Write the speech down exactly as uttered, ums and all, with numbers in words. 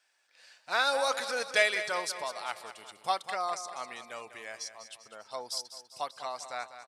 And welcome to the Daily Dose by the Afro Juju podcast. I'm your no B S entrepreneur, host, podcaster,